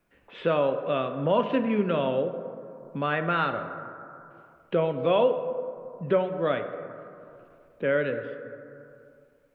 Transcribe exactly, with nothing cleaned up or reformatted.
So uh, most of you know my motto. Don't vote, don't gripe. There it is.